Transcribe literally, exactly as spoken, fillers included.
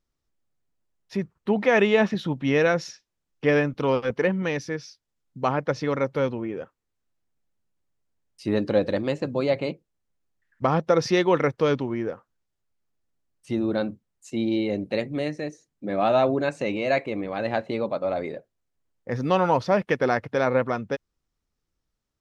Si tú qué harías si supieras que dentro de tres meses vas a estar ciego el resto de tu vida. Si dentro de tres meses voy a qué, Vas a estar ciego el resto de tu vida. si duran, si en tres meses me va a dar una ceguera que me va a dejar ciego para toda la vida. Es, no, no, no, sabes que te la, que te la replanteo.